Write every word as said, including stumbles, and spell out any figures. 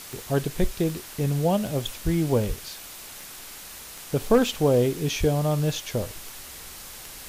are depicted in one of three ways. The first way is shown on this chart.